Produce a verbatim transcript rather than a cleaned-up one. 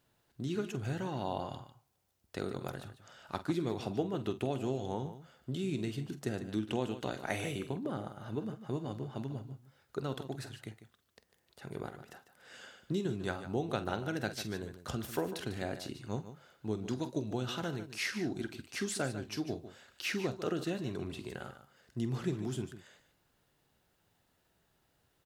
네가 좀 해라. 대우가 말하죠. 아 그러지 말고 한 번만 더 도와줘. 어? 네 내 힘들 때 늘 도와줬다. 에이 이번만 한 번만 한 번만 한 번만 한 번만 한 번. 끝나고 떡볶이 사줄게. 장교 말합니다. 니는 야 뭔가 난간에 닥치면은 confront를 해야지. 어? 뭐 누가 꼭 뭐 하라는 Q 이렇게 Q 사인을 주고 Q가 떨어져야 니는 움직이나. 니 머리는 무슨